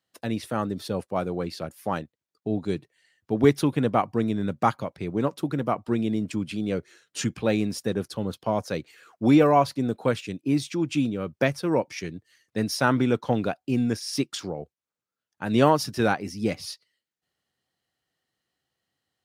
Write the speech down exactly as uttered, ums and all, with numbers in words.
and he's found himself by the wayside. Fine, all good. But we're talking about bringing in a backup here. We're not talking about bringing in Jorginho to play instead of Thomas Partey. We are asking the question, is Jorginho a better option than Sambi Lokonga in the six role? And the answer to that is yes.